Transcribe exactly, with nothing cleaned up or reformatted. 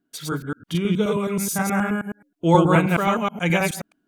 for do go in center or Renfro, I guess.